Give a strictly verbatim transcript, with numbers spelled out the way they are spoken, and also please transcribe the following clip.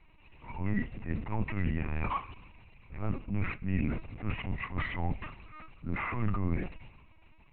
Rue des Plantelières, vingt-neuf mille deux cent soixante Le Folgoët.